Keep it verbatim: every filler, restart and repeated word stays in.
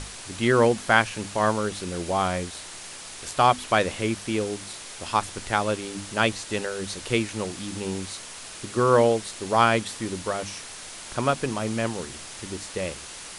The dear old-fashioned farmers and their wives, the stops by the hayfields, the hospitality, nice dinners, occasional evenings, the girls, the rides through the brush, come up in my memory to this day.